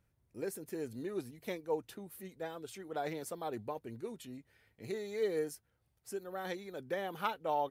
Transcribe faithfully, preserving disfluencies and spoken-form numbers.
listen to his music. You can't go two feet down the street without hearing somebody bumping Gucci. And here he is sitting around here eating a damn hot dog